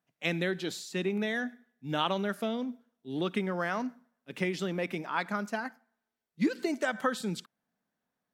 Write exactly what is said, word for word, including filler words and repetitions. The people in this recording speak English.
and they're just sitting there, not on their phone, looking around, occasionally making eye contact, you think that person's